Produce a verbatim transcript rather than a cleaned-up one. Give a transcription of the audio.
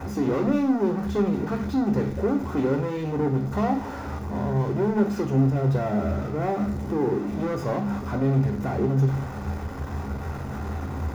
그래서 연예인이 확정이, 확진이 됐고 그 연예인으로부터 어, 유흥업소 종사자가 또 이어서 감염이 됐다 이런